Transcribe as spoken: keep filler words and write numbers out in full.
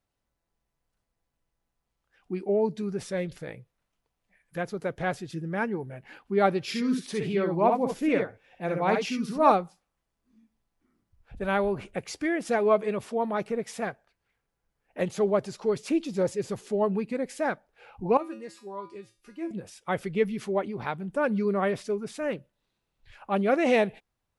We all do the same thing. That's what that passage in the manual meant. We either choose to hear love or fear. And if I choose love, then I will experience that love in a form I can accept. And so what this course teaches us is a form we can accept. Love in this world is forgiveness. I forgive you for what you haven't done. You and I are still the same. On the other hand,